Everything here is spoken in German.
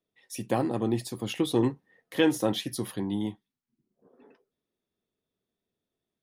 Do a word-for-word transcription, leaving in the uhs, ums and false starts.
Sie dann aber nicht zu verschlüsseln, grenzt an Schizophrenie.